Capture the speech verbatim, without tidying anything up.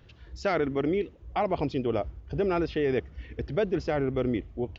سعر البرميل أربعة وخمسين دولار، خدمنا على الشيء هذاك، تبدل سعر البرميل